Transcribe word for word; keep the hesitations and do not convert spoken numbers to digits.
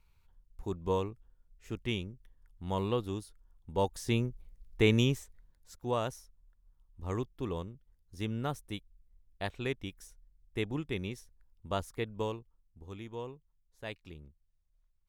Football, shooting, মল্লযুঁজ, boxing, tennis, squash, ভাৰোত্তোলন, gymnastic, athletics, table tennis, basketball, volleyball, cycling.